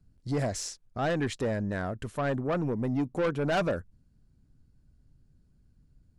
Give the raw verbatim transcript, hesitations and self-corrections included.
Yes, I understand now. To find one woman, you court another.